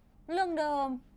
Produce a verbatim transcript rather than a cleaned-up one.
เรื่องเดิม